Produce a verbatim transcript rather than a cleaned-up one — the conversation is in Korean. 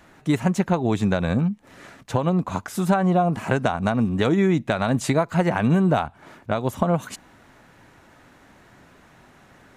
산책하고 오신다는 저는 곽수산이랑 다르다. 나는 여유 있다. 나는 지각하지 않는다. 라고 선을 확실히